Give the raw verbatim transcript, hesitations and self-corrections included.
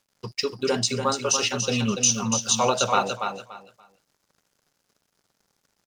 Xup-xup durant cinquanta o seixanta minuts, amb la cassola tapada.